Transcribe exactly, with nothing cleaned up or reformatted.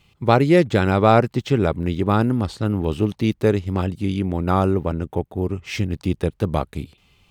واریاہ جاناوار تہِ چھِ لَبنہٕ یِوان مثلاً وۄزُل تیتر، ہمالیٲئی مونال، ونہٕ کۄکُر، شیٖنہٕ تیتر تہٕ باقی۔